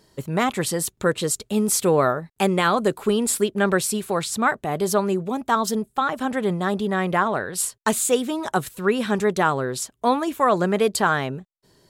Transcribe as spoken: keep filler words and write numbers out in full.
with mattresses purchased in-store. And now the Queen Sleep Number C four Smart Bed is only one thousand five hundred ninety-nine dollars, a saving of three hundred dollars, only for a limited time.